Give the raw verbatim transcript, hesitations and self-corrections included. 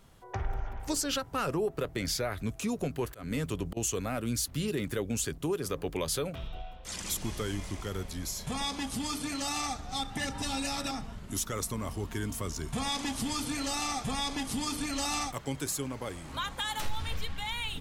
Você já parou para pensar no que o comportamento do Bolsonaro inspira entre alguns setores da população? Escuta aí o que o cara disse. Vamos fuzilar a petralhada. E os caras estão na rua querendo fazer. Vamos fuzilar, vamos fuzilar. Aconteceu na Bahia. Mataram um homem de bem.